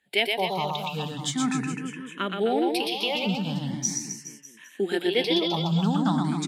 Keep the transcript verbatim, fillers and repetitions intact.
Therefore, your children are born to hear parents who have little or no knowledge